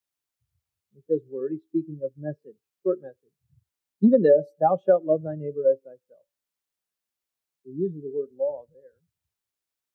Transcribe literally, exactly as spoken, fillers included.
He says word, he's speaking of message, short message. Even this, thou shalt love thy neighbor as thyself. He uses the word law there.